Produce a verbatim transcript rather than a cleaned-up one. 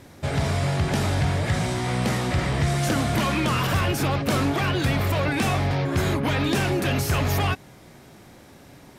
Up and rally for love when London's so far.